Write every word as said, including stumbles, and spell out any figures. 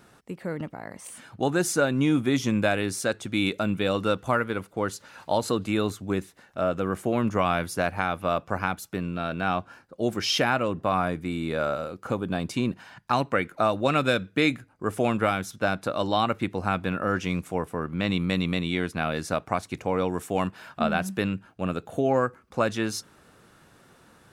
the coronavirus. Well, this uh, new vision that is set to be unveiled, uh, part of it, of course, also deals with uh, the reform drives that have uh, perhaps been uh, now overshadowed by the uh, covid nineteen outbreak. Uh, one of the big reform drives that a lot of people have been urging for, for many, many, many years now is uh, prosecutorial reform. Uh, mm-hmm. That's been one of the core pledges